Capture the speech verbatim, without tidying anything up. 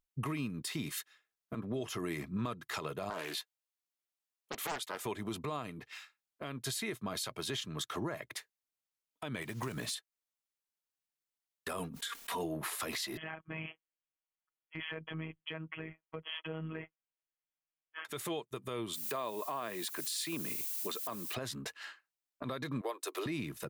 green teeth, and watery, mud-coloured eyes. At first I thought he was blind, and to see if my supposition was correct, I made a grimace. "Don't pull faces at me," he said to me gently but sternly. The thought that those dull eyes could see me was unpleasant, and I didn't want to believe that